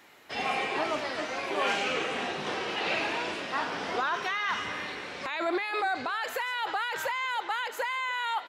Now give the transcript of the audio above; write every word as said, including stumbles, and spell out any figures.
Walk out. Hey, remember, box out, box out, box out.